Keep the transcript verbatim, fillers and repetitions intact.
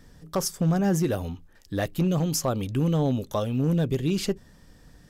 قصف منازلهم، لكنهم صامدون ومقاومون بالريشة